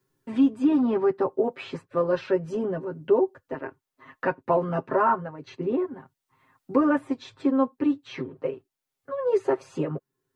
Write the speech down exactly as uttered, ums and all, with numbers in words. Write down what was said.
Введение в это общество лошадиного доктора, как полноправного члена, было сочтено причудой, ну, не совсем